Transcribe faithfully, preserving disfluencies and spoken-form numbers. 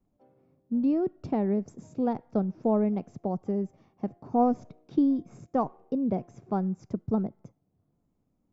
new tariffs slapped on foreign exporters have caused key stock index funds to plummet